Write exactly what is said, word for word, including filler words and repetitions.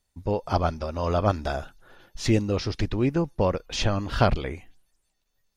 Bo abandonó la banda, siendo sustituido por Sean Harley.